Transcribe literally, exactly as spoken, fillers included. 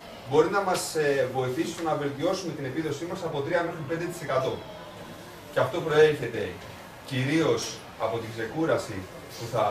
μπορεί να μας βοηθήσει να βελτιώσουμε την επίδοσή μας από τρία μέχρι πέντε τοις εκατό. Και αυτό προέρχεται κυρίως από την ξεκούραση που θα